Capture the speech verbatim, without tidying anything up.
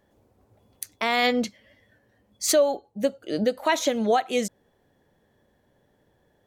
And so the the question, what is